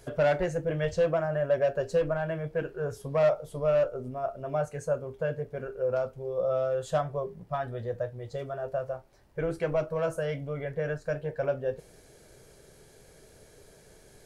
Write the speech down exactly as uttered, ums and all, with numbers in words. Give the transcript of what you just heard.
पराठे से फिर मैं चाय बनाने लगा था। चाय बनाने में फिर सुबह सुबह नमाज के साथ उठते थे, फिर रात को शाम को पाँच बजे तक मैं चाय बनाता था। फिर उसके बाद थोड़ा सा एक दो घंटे रेस्ट करके क्लब जाते।